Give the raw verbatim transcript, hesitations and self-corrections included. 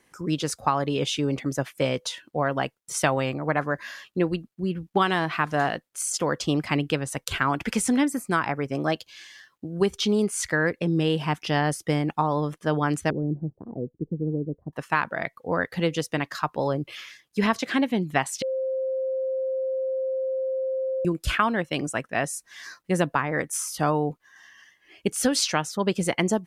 egregious quality issue in terms of fit or like sewing or whatever, you know, we we want to have the store team kind of give us a count, because sometimes it's not everything. Like with Janine's skirt, it may have just been all of the ones that were in her size because of the way they cut the fabric, or it could have just been a couple, and you have to kind of invest in. You encounter things like this because a buyer, it's so it's so stressful because it ends up